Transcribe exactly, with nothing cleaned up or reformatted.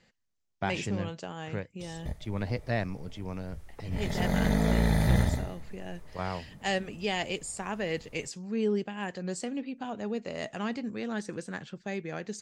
Makes me want to die. Crits. Yeah. Do you want to hit them or do you want to hit them and kill yourself? Yeah. Wow. Um. Yeah, it's savage. It's really bad, and there's so many people out there with it, and I didn't realize it was an actual phobia. I just